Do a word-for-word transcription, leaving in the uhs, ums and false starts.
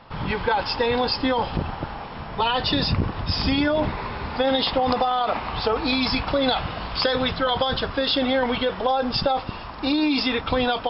You've got stainless steel latches, sealed, finished on the bottom, so easy cleanup. Say we throw a bunch of fish in here and we get blood and stuff, easy to clean up